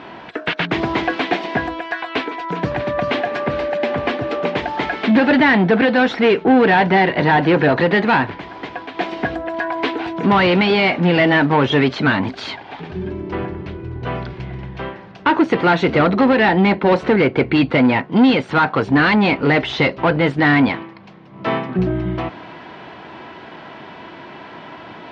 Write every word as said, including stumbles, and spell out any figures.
Dobar dan, dobrodošli u Radar Radio Beograda dva. Moje ime je Milena Božović-Manić. Ako se plašite odgovora, ne postavljajte pitanja. Nije svako znanje lepše od neznanja.